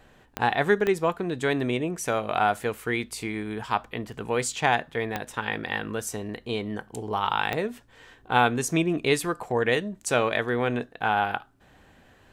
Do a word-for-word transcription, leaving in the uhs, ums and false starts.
Uh, everybody's welcome to join the meeting, so uh, feel free to hop into the voice chat during that time and listen in live. Um, this meeting is recorded, so everyone uh,